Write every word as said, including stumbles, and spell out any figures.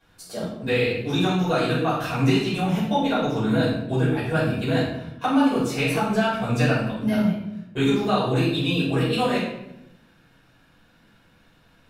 진짜? 네, 우리 정부가 이른바 강제징용 해법이라고 부르는 오늘 발표한 얘기는 한마디로 제삼자 변제라는 겁니다. 네. 외교부가 올해 이미 올해 일월에